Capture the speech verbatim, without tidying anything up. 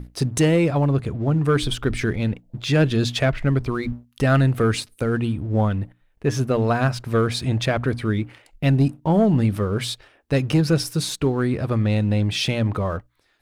Today, I want to look at one verse of Scripture in Judges, chapter number three, down in verse thirty-one. This is the last verse in chapter three, and the only verse that gives us the story of a man named Shamgar.